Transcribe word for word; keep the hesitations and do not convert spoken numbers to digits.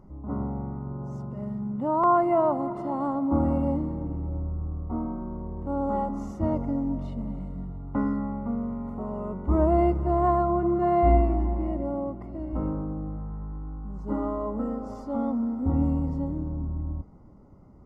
Spend all your time waiting for that second chance, for a break that would make it okay. There's always some reason